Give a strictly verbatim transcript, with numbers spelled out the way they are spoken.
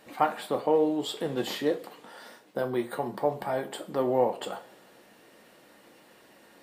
patch the holes in the ship, then we can pump out the water.